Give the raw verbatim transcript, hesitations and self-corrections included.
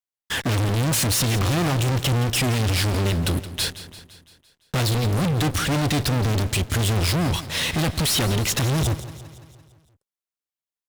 Le fut célébré lors d'une caniculaire journée d'août. Pas une goutte de pluie n'était tombée depuis plusieurs jours et la poussière de l'extérieur